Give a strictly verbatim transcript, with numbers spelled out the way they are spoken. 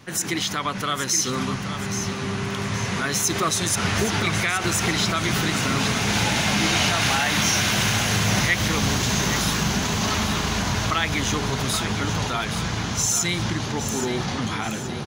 que ele estava atravessando, as situações complicadas que ele estava enfrentando, ele jamais reclamou de Deus, praguejou contra o Senhor, pelo contrário, sempre procurou honrar a Deus.